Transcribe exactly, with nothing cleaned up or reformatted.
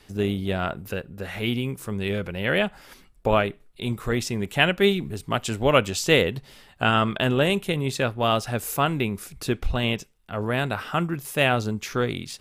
the, uh, the, the heating from the urban area by increasing the canopy as much as what I just said. Um, and Landcare New South Wales have funding f- to plant around one hundred thousand trees